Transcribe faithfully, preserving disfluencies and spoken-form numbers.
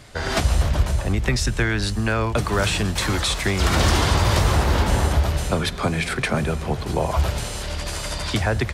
And he thinks that there is no aggression too extreme. I was punished for trying to uphold the law. He had to